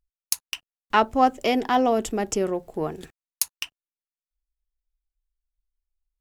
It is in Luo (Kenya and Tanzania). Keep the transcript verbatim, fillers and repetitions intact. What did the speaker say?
Apoth en a lot matero kuon.